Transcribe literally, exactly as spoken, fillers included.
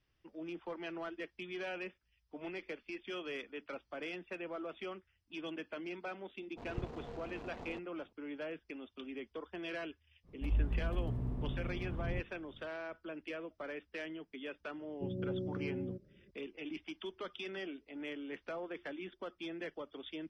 un informe anual de actividades como un ejercicio de, de transparencia, de evaluación, y donde también vamos indicando pues cuál es la agenda o las prioridades que nuestro director general, el licenciado José Reyes Baeza, nos ha planteado para este año que ya estamos transcurriendo. El, el instituto aquí en el en el estado de Jalisco atiende a cuatrocientos